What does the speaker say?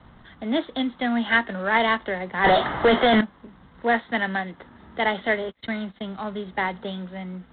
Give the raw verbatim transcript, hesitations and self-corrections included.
And this instantly happened right after I got it, within less than a month that I started experiencing all these bad things and